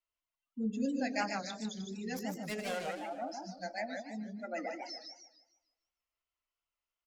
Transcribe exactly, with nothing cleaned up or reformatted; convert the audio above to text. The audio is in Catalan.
Conjunt de cases construïdes amb pedra de vegades, els carreus ben treballats.